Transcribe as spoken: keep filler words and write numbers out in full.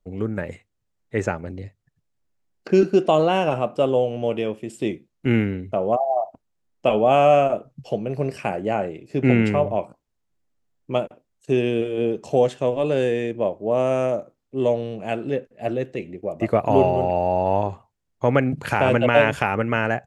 ของรุ่นไหนไอ้สามอันเนี้ยคือคือตอนแรกอะครับจะลงโมเดลฟิสิกส์อืมแต่ว่าแต่ว่าผมเป็นคนขาใหญ่คือผมอืมชอบออกมาคือโค้ชเขาก็เลยบอกว่าลงแอตเลแอตเลติกดีกว่าแบบดีกว่าอ๋อรุ่นรุ่นเพราะมันขามันมาใช่จะได้ ขามันมาแล้ว